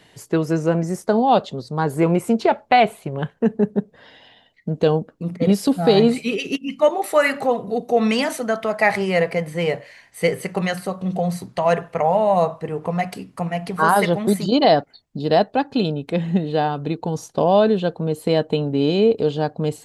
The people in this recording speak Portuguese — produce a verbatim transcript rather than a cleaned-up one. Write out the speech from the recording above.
os teus exames estão ótimos, mas eu me sentia péssima. Então, isso Interessante. fez. E, e- e como foi o, co- o começo da tua carreira? Quer dizer, você você começou com consultório próprio? Como é que, como é que Ah, você já fui conseguiu? direto, direto para a clínica. Já abri consultório, já comecei a atender, eu já comecei